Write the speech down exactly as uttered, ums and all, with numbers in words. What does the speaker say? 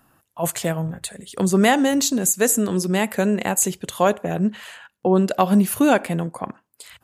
Aufklärung natürlich. Umso mehr Menschen es wissen, umso mehr können ärztlich betreut werden und auch in die Früherkennung kommen.